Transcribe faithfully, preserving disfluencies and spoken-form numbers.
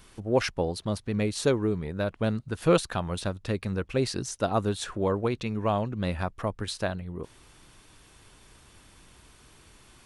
Wash bowls must be made so roomy that when the first comers have taken their places, the others who are waiting around may have proper standing room.